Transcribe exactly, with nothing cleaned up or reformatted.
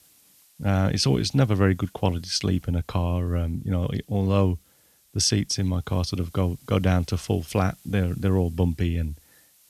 Uh, it's always never very good quality sleep in a car. Um, you know, although the seats in my car sort of go go down to full flat, they're they're all bumpy and